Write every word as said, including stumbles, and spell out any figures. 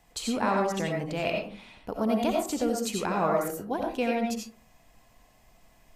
two hours during the day. But when it gets to those two hours, what guarantee